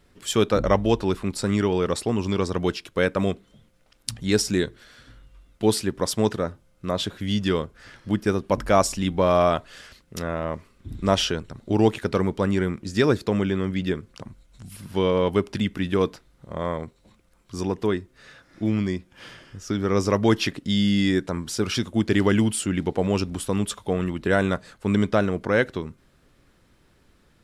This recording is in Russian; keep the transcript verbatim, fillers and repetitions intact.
все это работало и функционировало и росло, нужны разработчики. Поэтому если после просмотра наших видео, будь этот подкаст, либо э, наши там, уроки, которые мы планируем сделать в том или ином виде, там, в веб три придет э, золотой, умный суперразработчик и там, совершит какую-то революцию, либо поможет бустануться какому-нибудь реально фундаментальному проекту,